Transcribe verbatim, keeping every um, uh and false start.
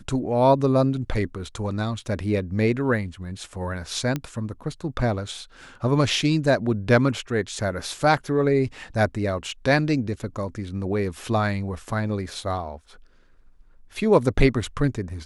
to all the London papers to announce that he had made arrangements for an ascent from the Crystal Palace of a machine that would demonstrate satisfactorily that the outstanding difficulties in the way of flying were finally solved. Few of the papers printed his